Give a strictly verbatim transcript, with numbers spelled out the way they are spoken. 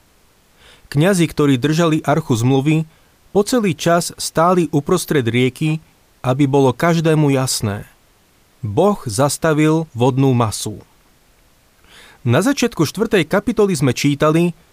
Kňazi, ktorí držali archu zmluvy, po celý čas stáli uprostred rieky, aby bolo každému jasné. Boh zastavil vodnú masu. Na začiatku štvrtej kapitoly sme čítali,